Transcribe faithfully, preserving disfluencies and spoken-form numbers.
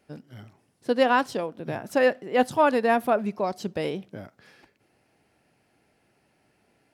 Ja. Så det er ret sjovt, det der. Så jeg, jeg tror, det er derfor, at vi går tilbage. Ja.